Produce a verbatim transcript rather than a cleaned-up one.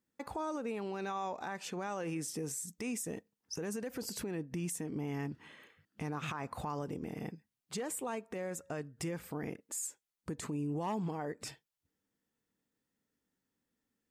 quality, and when all actuality, he's just decent. So there's a difference between a decent man and a high quality man. Just like there's a difference between Walmart